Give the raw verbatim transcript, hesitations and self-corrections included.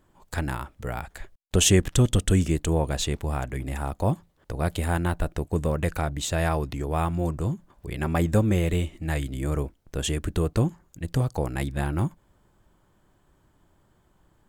kana black. Tũshape tũtũ tũigĩtwo gacape handũ-inĩ hako, tũgakĩhana ta tũgũthondeka mbica ya ũthiũ wa mũndũ wĩna maitho merĩ na iniũrũ. Tũshape tũtũ nĩ twa kona ithano.